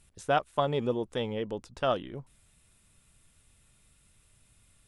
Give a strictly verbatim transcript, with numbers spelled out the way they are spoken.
Is that funny little thing able to tell you?